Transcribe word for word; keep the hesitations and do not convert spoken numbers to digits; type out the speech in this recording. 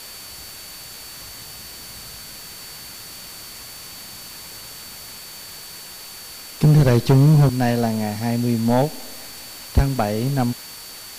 Kính thưa đại chúng, hôm nay là ngày hai mươi mốt tháng bảy năm